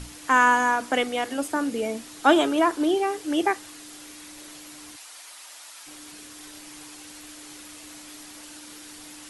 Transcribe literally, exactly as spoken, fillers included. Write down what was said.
a premiarlos también. Oye, mira, mira, mira.